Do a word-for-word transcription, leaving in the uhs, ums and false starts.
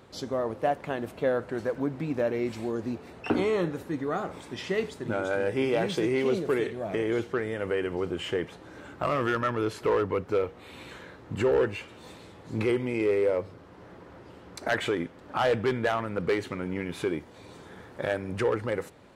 cigar with that kind of character that would be that age-worthy, and the figurados, the shapes that he no, used to uh, he, he actually he was pretty he was pretty innovative with his shapes. I don't know if you remember this story, but uh, George gave me a. Uh, actually, I had been down in the basement in Union City, and George made a